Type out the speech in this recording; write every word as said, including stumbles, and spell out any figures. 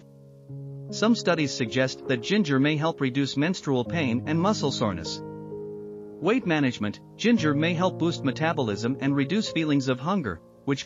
Some studies suggest that ginger may help reduce menstrual pain and muscle soreness. Weight management: ginger may help boost metabolism and reduce feelings of hunger, which